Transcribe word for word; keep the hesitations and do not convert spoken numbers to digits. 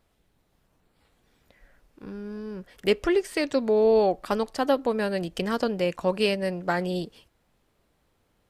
음, 넷플릭스에도 뭐 간혹 찾아보면은 있긴 하던데 거기에는 많이